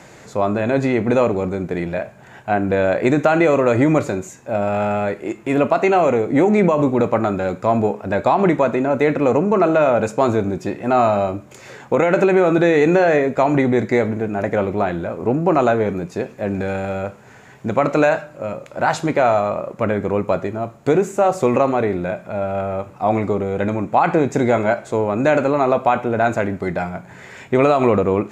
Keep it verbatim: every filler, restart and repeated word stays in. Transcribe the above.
So அந்த energy எப்படி தான் அவருக்கு வருதுன்னு தெரியல. அண்ட் இது தாண்டி அவரோட ஹியூமர் சென்ஸ், இதில் பார்த்தீங்கன்னா ஒரு யோகி பாபு கூட பண்ண அந்த காம்போ, அந்த காமெடி பார்த்தீங்கன்னா தியேட்டரில் ரொம்ப நல்ல ரெஸ்பான்ஸ் இருந்துச்சு. ஏன்னா ஒரு இடத்துலையுமே வந்துட்டு என்ன காமெடி இப்படி இருக்குது அப்படின்ட்டு நினைக்கிற அளவுக்குலாம் இல்லை, ரொம்ப நல்லாவே இருந்துச்சு. அண்டு இந்த படத்தில் ராஷ்மிகா பண்ணியிருக்க ரோல் பார்த்தீங்கன்னா பெருசாக சொல்கிற மாதிரி இல்லை. அவங்களுக்கு ஒரு ரெண்டு மூணு பாட்டு வச்சுருக்காங்க, ஸோ அந்த இடத்துல நல்லா பாட்டில் டான்ஸ் ஆடிட்டு போயிட்டாங்க. இவ்வளோ தான் அவங்களோட ரோல்.